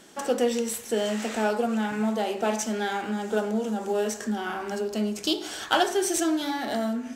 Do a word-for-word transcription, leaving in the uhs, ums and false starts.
To też jest taka ogromna moda i parcie na, na glamour, na błysk, na, na złote nitki, ale w tym sezonie